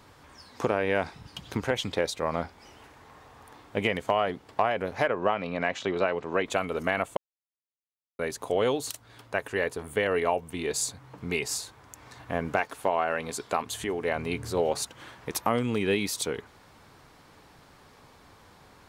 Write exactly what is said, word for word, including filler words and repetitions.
put a uh, compression tester on her. Again, if I, I had, a, had her running and actually was able to reach under the manifold, these coils, that creates a very obvious miss and backfiring as it dumps fuel down the exhaust. It's only these two.